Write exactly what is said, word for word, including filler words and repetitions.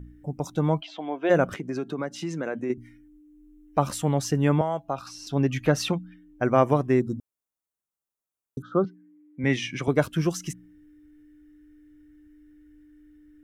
comportements qui sont mauvais, elle a pris des automatismes, elle a des, par son enseignement, par son éducation, elle va avoir des, des, des choses, mais je, je regarde toujours ce qui